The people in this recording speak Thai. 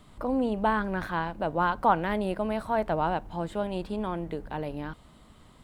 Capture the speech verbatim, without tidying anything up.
ก็มีบ้างนะคะแบบว่าก่อนหน้านี้ก็ไม่ค่อยแต่ว่าแบบพอช่วงนี้ที่นอนดึกอะไรเงี้ย